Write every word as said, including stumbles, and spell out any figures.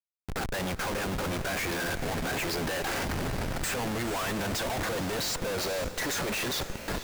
then you probably haven't got any batteries in it, or the batteries are dead. Film rewind, and to operate this, there's uh, two switches.